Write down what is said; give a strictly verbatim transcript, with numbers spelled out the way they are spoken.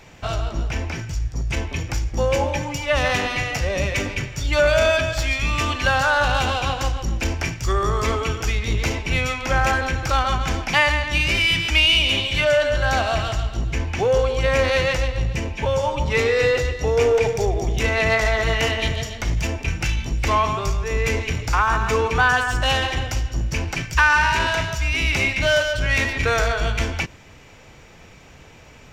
Oh yeah, you're true love. Girl, will you run, come and give me your love? Oh yeah, oh yeah, oh, oh yeah. From the day I know myself, I'll be the drifter.